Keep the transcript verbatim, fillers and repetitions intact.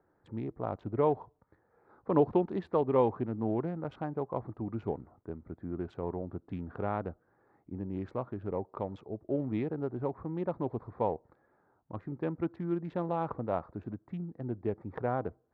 Het is meer plaatsen droog. Vanochtend is het al droog in het noorden en daar schijnt ook af en toe de zon. De temperatuur ligt zo rond de tien graden. In de neerslag is er ook kans op onweer en dat is ook vanmiddag nog het geval. Maximumtemperaturen die zijn laag vandaag, tussen de tien en de dertien graden.